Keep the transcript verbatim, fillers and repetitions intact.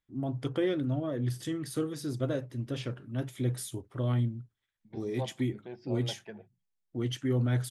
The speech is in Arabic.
منطقيا ان هو الستريمينج سيرفيسز بدات تنتشر، نتفليكس وبرايم واتش بالظبط، بي كنت لسه اقول لك واتش كده. واتش بي او ماكس